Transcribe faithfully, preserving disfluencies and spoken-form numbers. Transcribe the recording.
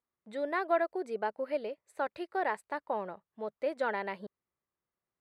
ଜୁନାଗଡ଼କୁ ଯିବାକୁ ହେଲେ ସଠିକ ରାସ୍ତା କ'ଣ, ମୋତେ ଜଣାନାହିଁ ।